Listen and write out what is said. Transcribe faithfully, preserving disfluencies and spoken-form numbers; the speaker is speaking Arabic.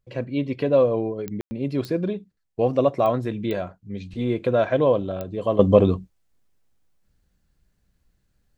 بايدي كده و- بين ايدي وصدري، وافضل اطلع وانزل بيها. مش دي كده حلوه ولا دي غلط برضو؟